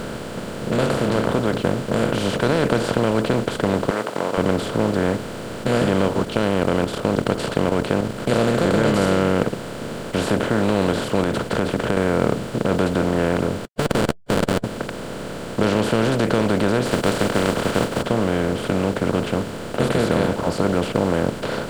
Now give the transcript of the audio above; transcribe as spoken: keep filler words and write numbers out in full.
Moi, c'est le Macro, ok. Ouais, je connais les pâtisseries marocaines parce que mon coloc ramène souvent des... Ouais. Il est marocain et il ramène souvent des pâtisseries marocaines. Il ramène quoi? Et même, euh, je sais plus le nom, mais ce sont des trucs très sucrés euh, à base de miel. Bah, je m'en souviens juste des cornes de gazelle, c'est pas celle que je préfère pourtant, mais c'est le nom que je retiens. Parce que c'est un bon français, bien sûr, mais